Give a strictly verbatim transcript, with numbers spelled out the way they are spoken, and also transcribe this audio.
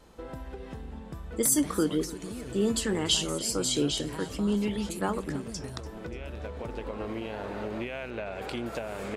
This included the International Association for Community Development.